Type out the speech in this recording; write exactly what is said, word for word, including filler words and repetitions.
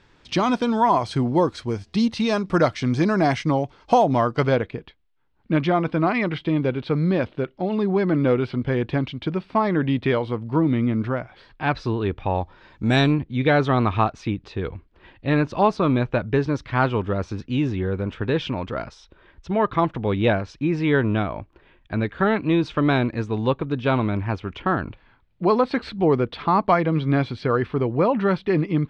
Jonathan Ross, who works with D T N Productions International, Hallmark of Etiquette. Now, Jonathan, I understand that it's a myth that only women notice and pay attention to the finer details of grooming and dress. Absolutely, Paul. Men, you guys are on the hot seat, too. And it's also a myth that business casual dress is easier than traditional dress. It's more comfortable, yes. Easier, no. And the current news for men is the look of the gentleman has returned. Well, let's explore the top items necessary for the well-dressed and